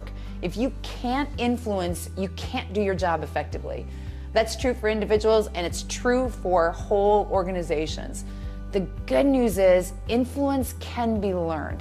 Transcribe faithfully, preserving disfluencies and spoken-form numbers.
If you can't influence, you can't do your job effectively. That's true for individuals, and it's true for whole organizations. The good news is influence can be learned.